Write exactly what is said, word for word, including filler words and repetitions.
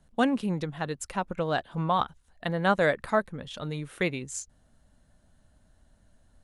One kingdom had its capital at Hamath, and another at Carchemish on the Euphrates.